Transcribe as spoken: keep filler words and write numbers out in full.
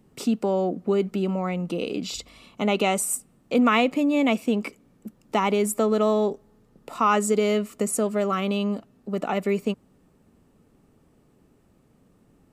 people would be more engaged. And I guess, in my opinion, I think that is the little positive, the silver lining with everything.